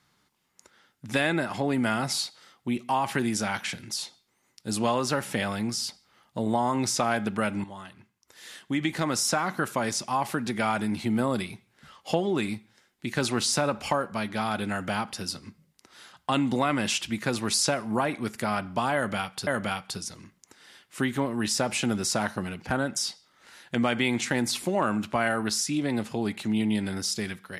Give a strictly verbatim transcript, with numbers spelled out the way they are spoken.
Then at Holy Mass, we offer these actions, as well as our failings, alongside the bread and wine. We become a sacrifice offered to God in humility, holy because we're set apart by God in our baptism, unblemished because we're set right with God by our baptism, frequent reception of the sacrament of penance, and by being transformed by our receiving of Holy Communion in a state of grace.